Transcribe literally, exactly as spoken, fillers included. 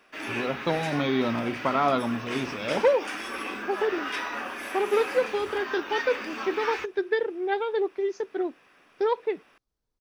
Eras como medio una disparada, como se dice, ¿eh? Oh, bueno, para la próxima puedo traerte el pato que no vas a entender nada de lo que hice, pero tengo que